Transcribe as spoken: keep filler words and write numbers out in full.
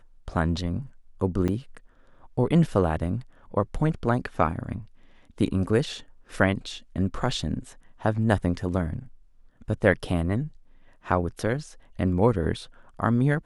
plunging, oblique, or enfilading, or point-blank firing, the English, French, and Prussians have nothing to learn, but their cannon, howitzers, and mortars are mere